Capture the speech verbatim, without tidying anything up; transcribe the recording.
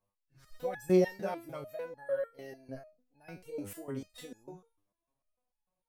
Towards the end of November in nineteen forty-two,